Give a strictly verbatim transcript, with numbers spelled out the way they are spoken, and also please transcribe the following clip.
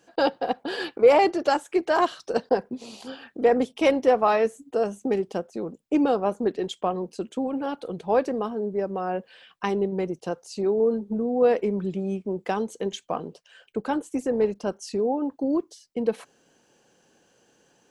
Wer hätte das gedacht? Wer mich kennt, der weiß, dass Meditation immer was mit Entspannung zu tun hat. Und heute machen wir mal eine Meditation nur im Liegen, ganz entspannt. Du kannst diese Meditation gut in der